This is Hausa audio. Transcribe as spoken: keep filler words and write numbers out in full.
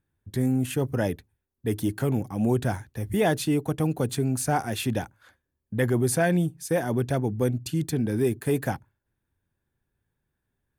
tun Shoprite da ke Kano a mota tafiya ce kwatankwacin sa'a shida, daga bisani sai a bi ta babban titin da zai kai ka